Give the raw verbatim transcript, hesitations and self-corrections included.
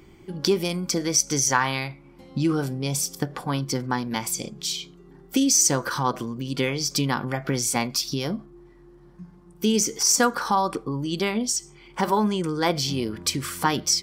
If you give in to this desire, you have missed the point of my message. These so-called leaders do not represent you. These so-called leaders have only led you to fight